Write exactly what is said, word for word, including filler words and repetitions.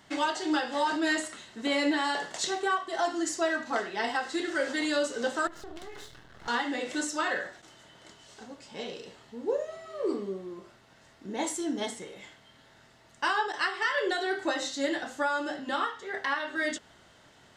Watching my Vlogmas, then uh, check out the ugly sweater party. I have two different videos. The first of which I make the sweater. Okay. Woo! Messy, messy. Um, I had another question from Not Your Average.